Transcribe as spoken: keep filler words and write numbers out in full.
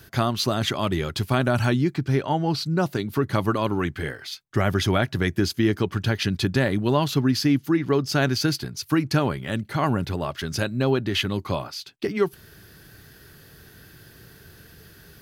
com slash audio to find out how you could pay almost nothing for covered auto repairs. Drivers who activate this vehicle protection today will also receive free roadside assistance, free towing, and car rental options at no additional cost. Get your